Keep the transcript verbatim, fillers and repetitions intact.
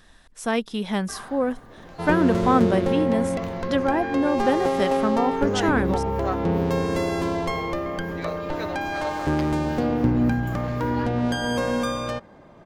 Psyche, henceforth frowned upon by Venus, derived no benefit from all her charms.